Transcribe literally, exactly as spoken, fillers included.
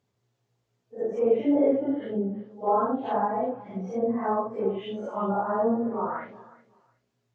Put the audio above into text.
The station is between Wan Chai and Tin Hau stations on the Island Line.